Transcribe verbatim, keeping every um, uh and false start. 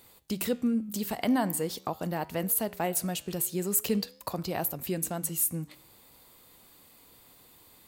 Die Krippen, die verändern sich auch in der Adventszeit, weil zum Beispiel das Jesuskind kommt ja erst am vierundzwanzigsten